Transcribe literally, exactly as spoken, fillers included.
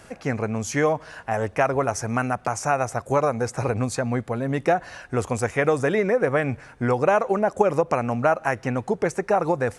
quien renunció al cargo la semana pasada. ¿Se acuerdan de esta renuncia muy polémica? Los consejeros del I N E deben lograr un acuerdo para nombrar a quien ocupe este cargo de